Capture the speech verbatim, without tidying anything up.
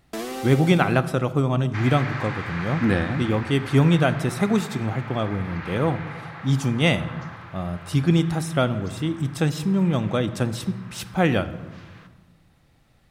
외국인 안락사를 허용하는 유일한 국가거든요. 네. 근데 여기에 비영리 단체 세 곳이 지금 활동하고 있는데요. 이 중에 어, 디그니타스라는 곳이 이천십육 년과 이천십팔 년